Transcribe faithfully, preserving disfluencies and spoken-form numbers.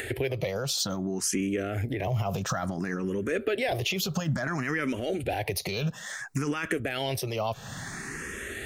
They play the Bears, so we'll see, uh, you know, how they travel there a little bit. But yeah, the Chiefs have played better. Whenever you have Mahomes back, it's good. The lack of balance in the offense.